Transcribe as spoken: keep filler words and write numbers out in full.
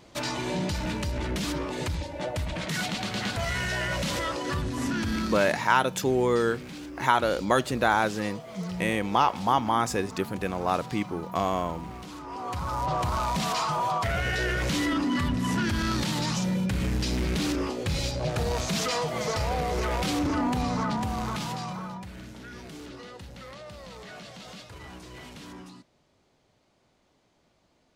But how to tour, how to merchandising, mm-hmm. and my, my mindset is different than a lot of people. Um,